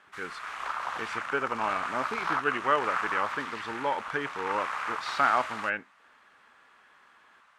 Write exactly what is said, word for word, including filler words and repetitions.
because it's a bit of an eye opener. I think he did really well with that video. I think there was a lot of people that sat up and went,